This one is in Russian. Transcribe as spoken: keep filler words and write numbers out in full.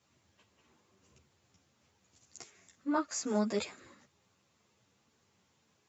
макс модарь